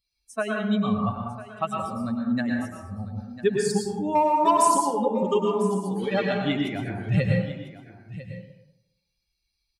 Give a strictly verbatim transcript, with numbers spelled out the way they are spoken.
さい未満は数はそんなにいないですけども、でもそこの層の子供を持つ親が利益があるので、